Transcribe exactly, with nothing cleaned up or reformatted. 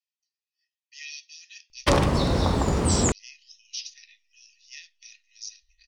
بیابان آبی خشک‌ترین ناحیه بر روی زمین